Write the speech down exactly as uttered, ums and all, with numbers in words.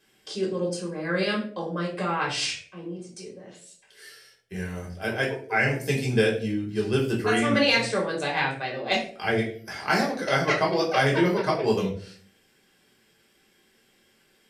Cute little terrarium. Oh my gosh, I need to do this. Yeah, I I I am thinking that you you live the That's how dream. many extra ones I have, by the way. I I have a, I have a couple of I do have a couple of them.